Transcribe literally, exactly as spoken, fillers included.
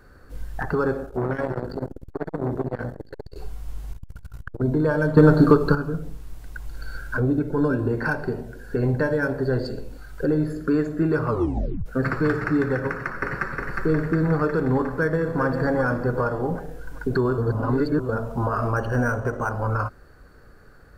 একেবারে কোনায় রয়েছে, মিডিলে আনতে চাইছি। মিডিলে আনার জন্য কি করতে হবে, আমি যদি কোনো লেখাকে সেন্টারে আনতে চাইছি তাহলে এই স্পেস দিলে হবে। স্পেস দিয়ে দেখো, স্পেস দিয়ে আমি হয়তো নোটপ্যাডের মাঝখানে আনতে পারবো, কিন্তু মাঝখানে আনতে পারবো না।